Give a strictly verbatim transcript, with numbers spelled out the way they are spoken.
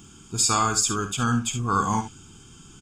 decides to return to her own